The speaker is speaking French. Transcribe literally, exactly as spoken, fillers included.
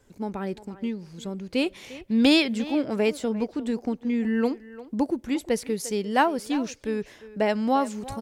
parler de contenu, vous vous en doutez, mais du coup on va être sur beaucoup de contenu long, beaucoup plus, parce que c'est là aussi où je peux bah, moi vous transmettre